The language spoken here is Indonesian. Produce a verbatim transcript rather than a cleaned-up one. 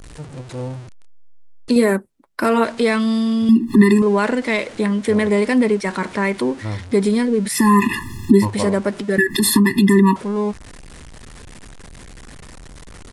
Oh, Iya, kalau yang dari luar kayak yang female oh, dari kan dari Jakarta itu nah, gajinya lebih besar. Bisa, oh bisa kalau dapat tiga ratus sampai tiga ratus lima puluh.